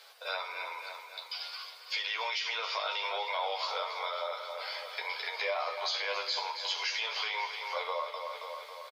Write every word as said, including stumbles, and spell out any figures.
ähm, viele junge Spieler vor allen Dingen morgen auch ähm, in, in der Atmosphäre zum, zum Spielen bringen, weil wir